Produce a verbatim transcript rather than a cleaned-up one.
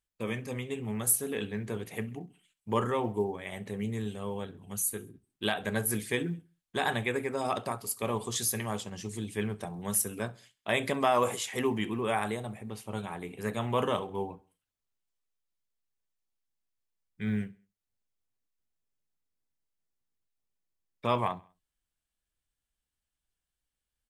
طب انت مين الممثل اللي انت بتحبه بره وجوه؟ يعني انت مين اللي هو الممثل، لا ده نزل فيلم، لا انا كده كده هقطع تذكرة واخش السينما عشان اشوف الفيلم بتاع الممثل ده، ايا كان بقى وحش حلو بيقولوا ايه عليه، انا بحب اتفرج عليه اذا كان بره او جوه. امم. طبعا.